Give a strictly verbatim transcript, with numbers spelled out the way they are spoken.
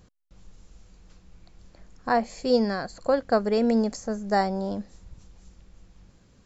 афина сколько времени в создании